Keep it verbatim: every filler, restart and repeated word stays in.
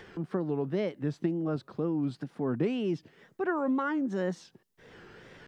for a little bit. This thing was closed for days, but it reminds us